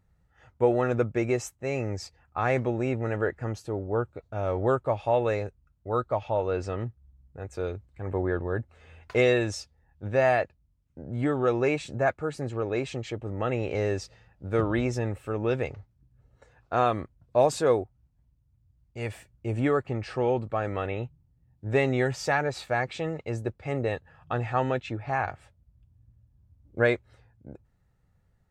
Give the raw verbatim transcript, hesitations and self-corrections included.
But one of the biggest things I believe whenever it comes to work, uh, workaholic, workaholism, that's a kind of a weird word, is that your relation, that person's relationship with money is the reason for living. Um, also, if, if you are controlled by money, then your satisfaction is dependent on how much you have, right?